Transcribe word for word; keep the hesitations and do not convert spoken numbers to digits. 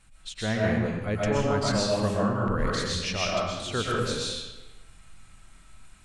Strangling, I tore myself from her embrace and shot to the surface.